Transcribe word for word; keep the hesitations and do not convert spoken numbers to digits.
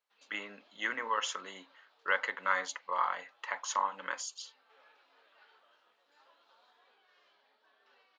been universally recognized by taxonomists.